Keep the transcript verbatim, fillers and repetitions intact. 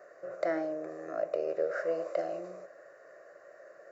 time? What do you do free time?